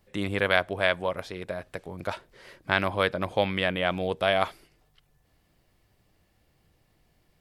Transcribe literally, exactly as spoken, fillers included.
hirveä puheenvuoro siitä, että kuinka mä en ole hoitanut hommiani ja muuta. Ja